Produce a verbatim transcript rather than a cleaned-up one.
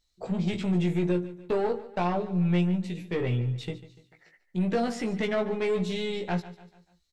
com um ritmo de vida totalmente diferente. Então, assim, tem algo meio de